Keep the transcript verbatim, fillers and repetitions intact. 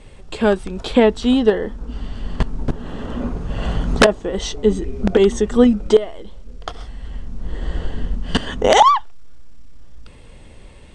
couldn't catch either. That fish is basically dead.